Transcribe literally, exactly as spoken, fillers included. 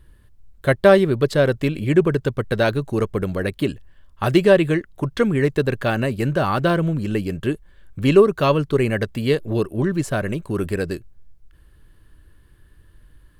கட்டாய விபச்சாரத்தில் ஈடுபடுத்தப்பட்டதாக கூறப்படும் வழக்கில் அதிகாரிகள் குற்றம் இழைத்ததற்கான எந்த ஆதாரமும் இல்லை என்று விலோர் காவல்துறை நடத்திய ஓர் உள்விசாரணை கூறுகிறது.